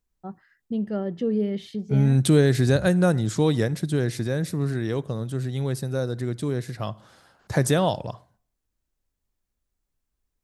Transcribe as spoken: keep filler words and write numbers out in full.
那个就业时间。嗯，就业时间，哎，那你说延迟就业时间是不是也有可能就是因为现在的这个就业市场太煎熬了？